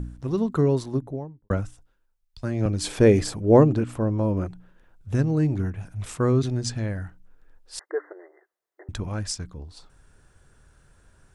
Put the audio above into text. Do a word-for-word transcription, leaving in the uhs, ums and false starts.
The little girl's lukewarm breath, playing on his face, warmed it for a moment, then lingered and froze in his hair, stiffening into icicles.